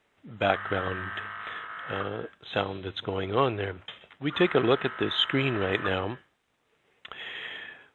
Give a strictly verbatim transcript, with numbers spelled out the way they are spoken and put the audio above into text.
background uh, sound that's going on there. We take a look at the screen right now.